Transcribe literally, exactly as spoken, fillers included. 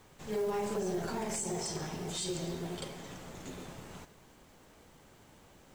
Your wife was in a car accident tonight and she didn't make it.